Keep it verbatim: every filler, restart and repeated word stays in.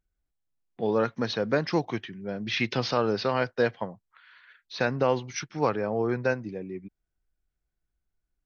olarak mesela ben çok kötüyüm. Ben bir şey tasarlasam hayatta yapamam. Sende az buçuk bu var yani o yönden de ilerleyebilir.